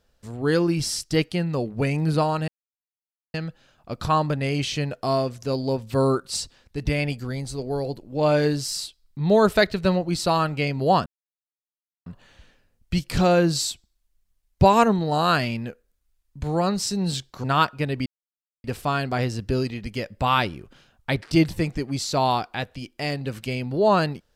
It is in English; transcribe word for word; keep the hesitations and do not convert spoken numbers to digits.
really sticking the wings on him, a combination of the LeVerts, the Danny Greens of the world, was more effective than what we saw in game one. Because bottom line, Brunson's not going to be defined by his ability to get by you. I did think that we saw at the end of game one,